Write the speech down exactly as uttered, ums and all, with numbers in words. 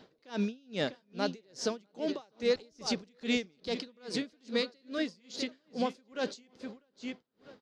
caminha na direção de combater esse tipo de crime, que aqui no Brasil, infelizmente, não existe uma figura típica, figura típica